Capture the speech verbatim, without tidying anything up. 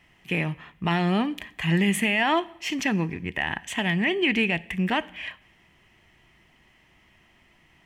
게요. 마음 달래세요 신청곡입니다. 사랑은 유리 같은 것.